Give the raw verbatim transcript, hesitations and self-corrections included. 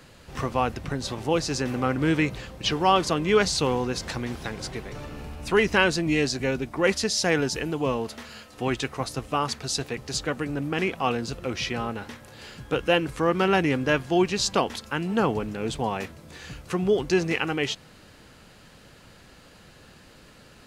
provide the principal voices in the Moana movie, which arrives on U S soil this coming Thanksgiving. three thousand years ago, the greatest sailors in the world voyaged across the vast Pacific, discovering the many islands of Oceania. But then, for a millennium, their voyages stopped, and no one knows why. From Walt Disney Animation